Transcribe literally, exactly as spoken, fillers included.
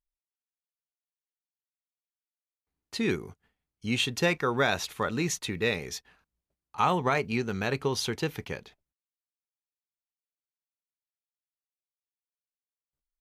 Two, you should take a rest for at least two days. I'll write you the medical certificate.